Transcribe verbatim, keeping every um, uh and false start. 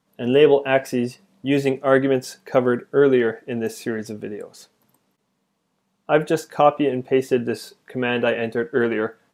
and label axes using arguments covered earlier in this series of videos. I've just copied and pasted this command I entered earlier